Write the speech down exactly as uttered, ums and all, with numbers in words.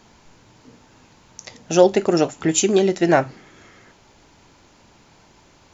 желтый кружок включи мне литвина